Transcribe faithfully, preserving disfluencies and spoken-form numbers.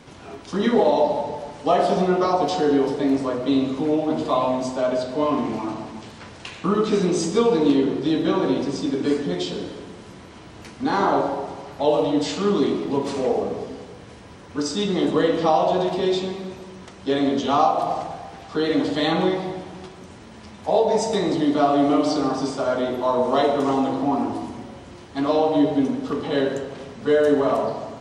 For you all, life isn't about the trivial things like being cool and following status quo anymore. Baruch has instilled in you the ability to see the big picture. Now, all of you truly look forward. Receiving a great college education, getting a job, creating a family, all these things we value most in our society are right around the corner, and all of you have been prepared very well